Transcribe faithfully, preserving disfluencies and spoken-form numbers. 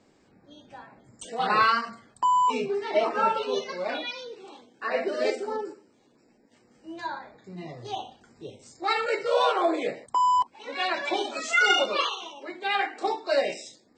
Wow. I do this one? No. No. Yes. Yes. What are we doing over here? We gotta cook the stove. We gotta cook this.